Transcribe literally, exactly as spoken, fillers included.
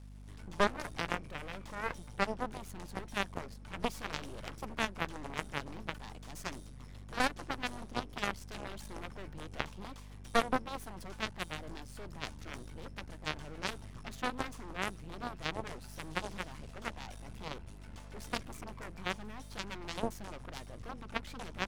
बहु अरब डॉलर को बंदूकी समझौता को भविष्यलाई लिएर चिन्ता गर्न नपर्ने बताएका छन्। भारतका प्रधानमन्त्री केयर स्टारमरसँगको भेट अघि बंदूकी समझौताका बारेमा सोध्दा ट्रम्पले पत्रकारहरूलाई अस्ट्रेलियासँग धेरै राम्रो सम्बन्ध रहेको बताएका थिए। उस्तै किसिमको भावना च्यानल नाइनसँग कुरा गर्दै विपक्षी नेता